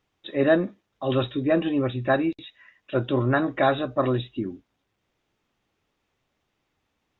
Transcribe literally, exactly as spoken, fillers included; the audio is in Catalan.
eren els estudiants universitaris retornant casa per l'estiu.